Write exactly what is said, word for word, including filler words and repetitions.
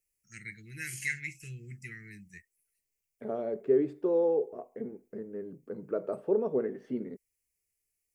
a recomendar? ¿Qué has visto últimamente? Ah, que he visto ah, en, en, el, en plataformas o en el cine.